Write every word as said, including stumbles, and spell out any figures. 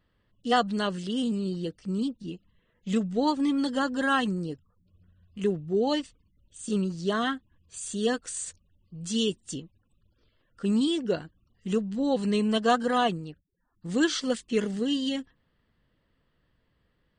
и обновление книги «Любовный многогранник». Любовь, семья, секс, дети. Книга «Любовный многогранник» вышла впервые